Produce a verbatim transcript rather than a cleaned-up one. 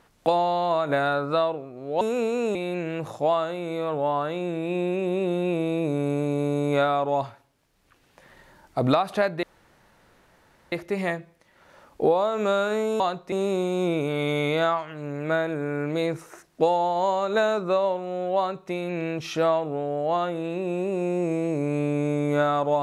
قال ذرني خيرا يره. अब लास्ट आयत देखते हैं, ومن يعمل مثقال ذرة شرا يره.